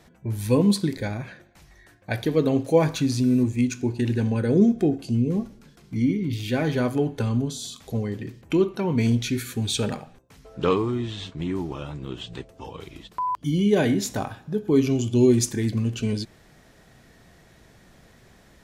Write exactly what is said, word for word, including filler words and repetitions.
Vamos clicar. Aqui eu vou dar um cortezinho no vídeo porque ele demora um pouquinho e já já voltamos com ele totalmente funcional. Dois mil anos depois. E aí está, depois de uns dois, três minutinhos.